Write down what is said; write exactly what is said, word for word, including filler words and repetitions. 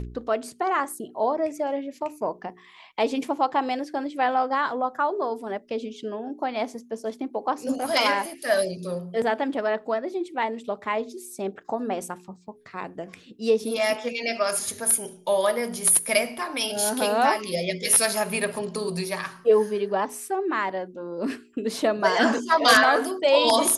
tu pode esperar, assim, horas e horas de fofoca. A gente fofoca menos quando a gente vai logar local novo, né? Porque a gente não conhece as pessoas, tem pouco assunto pra falar. Não conhece tanto. Exatamente. Agora, quando a gente vai nos locais de sempre, começa a fofocada. E a gente... E é aquele negócio, tipo assim, olha discretamente uhum. quem tá ali. Aí a pessoa já vira com tudo, já. Eu viro igual a Samara do, do chamado. A Samara eu não do sei posto.